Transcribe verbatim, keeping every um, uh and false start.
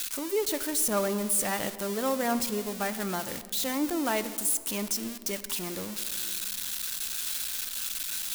Olivia took her sewing and sat at the little round table by her mother, sharing the light of the scanty dip candle.